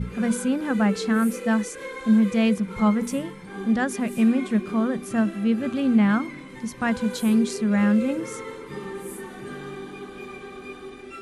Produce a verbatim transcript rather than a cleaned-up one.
Have I seen her by chance thus in her days of poverty? And does her image recall itself vividly now, despite her changed surroundings?